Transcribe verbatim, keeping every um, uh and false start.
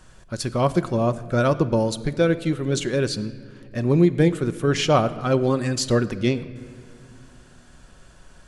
I took off the cloth, got out the balls, picked out a cue for Mister Edison, and when we banked for the first shot, I won and started the game.